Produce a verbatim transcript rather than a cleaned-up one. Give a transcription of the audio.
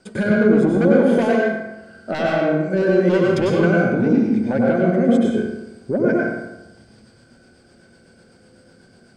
Pepper was a little fight, um, and it did not bleed like Donald Trump's did. Why?